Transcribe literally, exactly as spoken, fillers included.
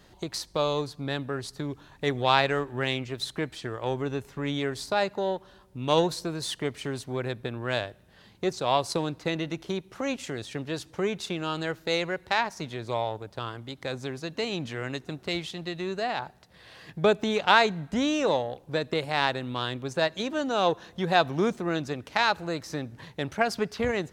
expose members to a wider range of Scripture. Over the three-year cycle, most of the Scriptures would have been read. It's also intended to keep preachers from just preaching on their favorite passages all the time, because there's a danger and a temptation to do that. But the ideal that they had in mind was that even though you have Lutherans and Catholics and, and Presbyterians,